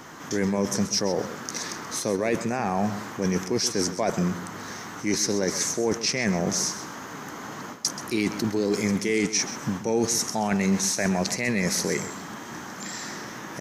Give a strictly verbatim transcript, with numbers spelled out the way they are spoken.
remote control. So right now, when you push this button, you select four channels. It will engage both awnings simultaneously.